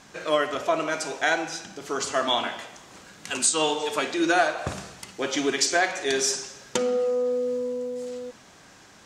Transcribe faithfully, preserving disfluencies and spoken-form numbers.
or the fundamental and the first harmonic. And so if I do that, what you would expect is